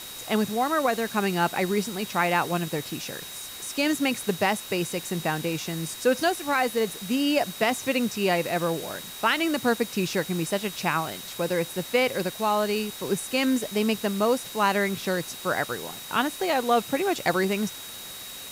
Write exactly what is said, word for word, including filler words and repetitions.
And with warmer weather coming up, I recently tried out one of their t-shirts. Skims makes the best basics and foundations, so it's no surprise that it's the best fitting tee I've ever worn. Finding the perfect t-shirt can be such a challenge, whether it's the fit or the quality, but with Skims, they make the most flattering shirts for everyone. Honestly, I love pretty much everything